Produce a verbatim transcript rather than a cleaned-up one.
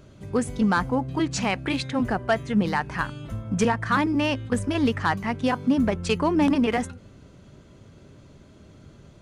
उसकी माँ को कुल छह पृष्ठों का पत्र मिला था। जिया खान ने उसमें लिखा था कि अपने बच्चे को मैंने निरस्त